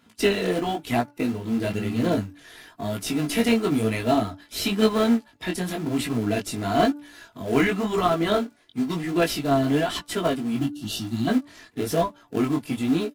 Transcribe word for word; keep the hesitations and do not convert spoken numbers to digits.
실제로 계약된 노동자들에게는 어, 지금 최저임금위원회가 시급은 팔천삼백오십 원 올랐지만 어, 월급으로 하면 유급휴가 시간을 합쳐가지고 일흔두 시간, 그래서 월급 기준이